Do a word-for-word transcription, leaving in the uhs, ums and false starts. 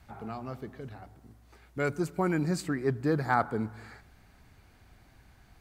I don't know if it could happen. But at this point in history, it did happen.